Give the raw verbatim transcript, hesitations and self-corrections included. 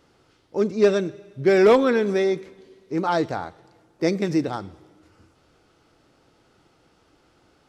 und Ihren gelungenen Weg im Alltag. Denken Sie dran.